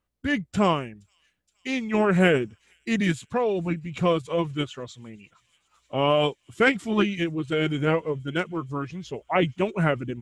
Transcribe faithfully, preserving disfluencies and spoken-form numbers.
big time in your head, it is probably because of this WrestleMania. Uh, thankfully, it was edited out of the network version, so I don't have it in